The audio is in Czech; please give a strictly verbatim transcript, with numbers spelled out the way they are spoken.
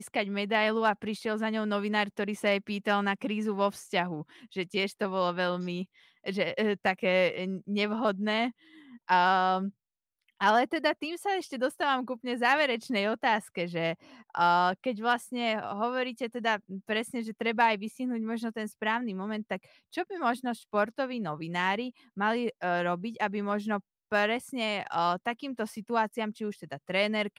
získať medailu a prišiel za ňou novinár, ktorý sa jej pýtal na krízu vo vzťahu. Že tiež to bolo veľmi že, e, také nevhodné. Um, ale teda tým sa ešte dostávam k úplne záverečnej otázke, že uh, keď vlastne hovoríte teda presne, že treba aj vystihnúť možno ten správny moment, tak čo by možno športoví novinári mali uh, robiť, aby možno presne uh, takýmto situáciám, či už teda trénerky